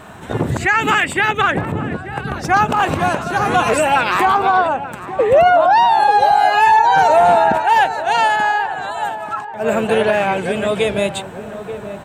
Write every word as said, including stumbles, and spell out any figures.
शाबाश शाबाश शाबाश शाबाश शाबाश अल्हम्दुलिल्लाह विन हो गए मैच।